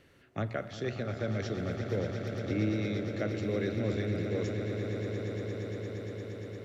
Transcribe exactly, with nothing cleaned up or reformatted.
Αν κάποιος έχει ένα θέμα εισοδηματικό ή κάποιος λογαριασμός δεν είναι δικός του,